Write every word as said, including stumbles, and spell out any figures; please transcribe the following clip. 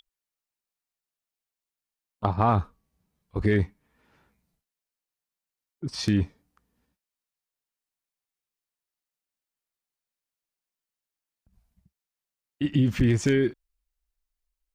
Ajá, ok, sí, y, y fíjese,